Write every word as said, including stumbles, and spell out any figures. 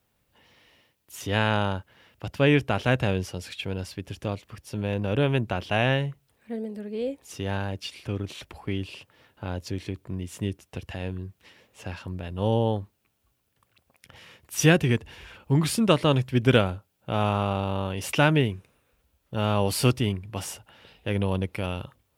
За Батбаяр далай тавин сонсогч манаас бидэртэй холбогдсон байна. Орой минь далай. Орой минь дүргий. За ажил төрөл бүхий л зүйлүүд нь эзний дотор тайван сайхан байна уу. За тэгээд өнгөрсөн долоо хоногт бид нэр исламын улсуудын бас яг нөгөө нэг